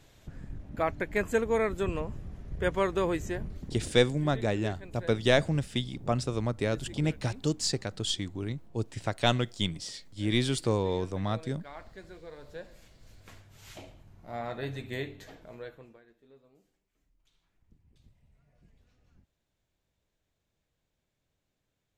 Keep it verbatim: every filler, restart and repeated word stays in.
Και φεύγουμε αγκαλιά. Τα παιδιά έχουν φύγει, πάνε στα δωμάτια τους και είναι εκατό τοις εκατό σίγουροι ότι θα κάνω κίνηση. Γυρίζω στο δωμάτιο.